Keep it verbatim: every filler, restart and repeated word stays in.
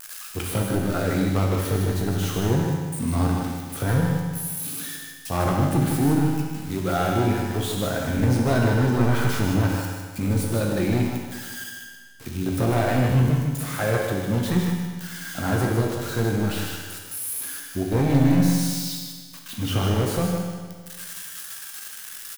والفجر بقى ايه بعد الفجر كده بشويه النهارده، فاهم؟ فعربيه الفول يبقى عليها، بص بقى الناس بقى اللي نازله رايحه شغلها، الناس بقى اللي ايه اللي طالع عينهم في حياته ماشي. انا عايزك دلوقتي تتخيل المشهد، وجاي ناس مشهيصه